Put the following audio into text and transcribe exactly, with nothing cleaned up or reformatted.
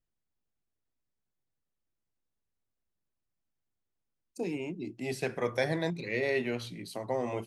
Sí, y, y se protegen entre ellos y son como muy